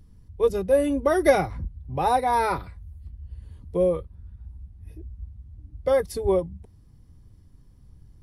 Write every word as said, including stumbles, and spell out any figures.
what's the thing? Burger. Burger. But back to what